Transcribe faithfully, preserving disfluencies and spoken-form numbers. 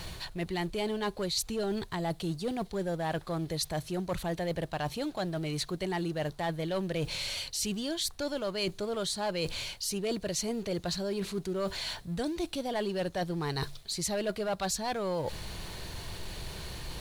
Me plantean una cuestión a la que yo no puedo dar contestación por falta de preparación cuando me discuten la libertad del hombre. Si Dios todo lo ve, todo lo sabe, si ve el presente, el pasado y el futuro, ¿dónde queda la libertad humana? ¿Si sabe lo que va a pasar o...?